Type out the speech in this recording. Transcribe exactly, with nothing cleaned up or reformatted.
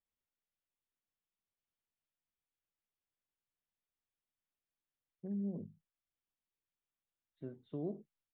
嗯，紫竹。